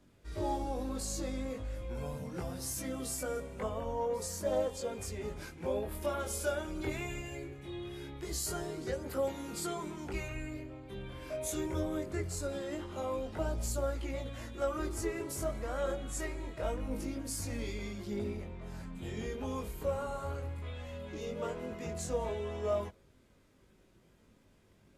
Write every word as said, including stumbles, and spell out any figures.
故事無奈消失某些章節，無法上演，必須忍痛終結。最愛的最後不再見，流淚沾濕眼睛，更添詩意。如沒法，以吻別做留。